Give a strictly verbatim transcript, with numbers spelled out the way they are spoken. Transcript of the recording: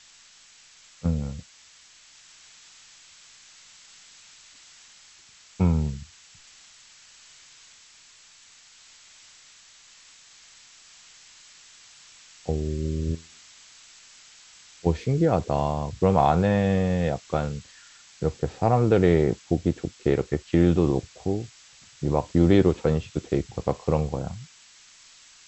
음. 음. 오, 오, 신기하다. 그럼 안에 약간 이렇게 사람들이 보기 좋게 이렇게 길도 놓고, 이 막 유리로 전시도 돼 있고, 약간 그런 거야.